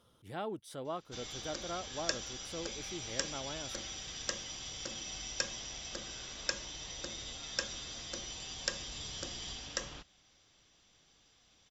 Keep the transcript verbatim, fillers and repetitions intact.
ह्या उत्सवाक रथ जात्रा वा रथोत्सव अशीं हेर नांवांय आसात.